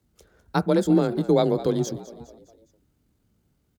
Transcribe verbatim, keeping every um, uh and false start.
Akpale suma itu anggo tolisu.